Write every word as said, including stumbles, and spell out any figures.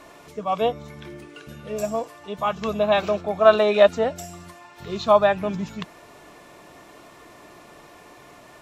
দেখতে পাবে। এই দেখো এই পাটগুলো দেখো একদম কোকড়া লেগে গেছে, এই সব একদম বৃষ্টি